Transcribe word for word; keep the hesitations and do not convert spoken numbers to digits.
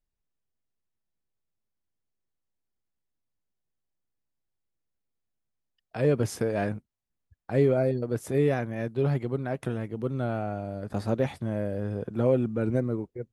ايوه بس يعني، ايوه ايوه بس ايه يعني، دول هيجيبوا لنا اكل ولا هيجيبوا لنا تصاريح ن- اللي هو البرنامج وكده؟